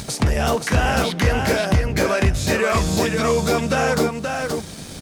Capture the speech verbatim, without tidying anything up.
Сны алкаш, Генка, говорит Серег, будь другом, даром, даром.